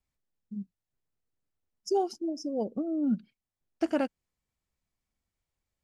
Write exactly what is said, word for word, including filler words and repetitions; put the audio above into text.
うん。そうそうそう。うん。だから